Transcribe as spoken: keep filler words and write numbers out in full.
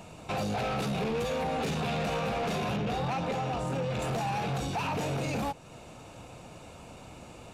I got a six pack, I will be home.